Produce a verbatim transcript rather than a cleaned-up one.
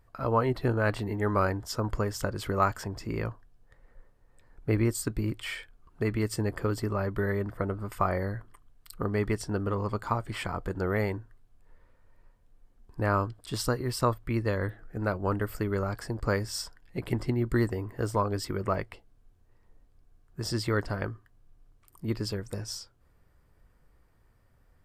I want you to imagine in your mind some place that is relaxing to you. Maybe it's the beach, maybe it's in a cozy library in front of a fire, or maybe it's in the middle of a coffee shop in the rain. Now, just let yourself be there in that wonderfully relaxing place and continue breathing as long as you would like. This is your time. You deserve this.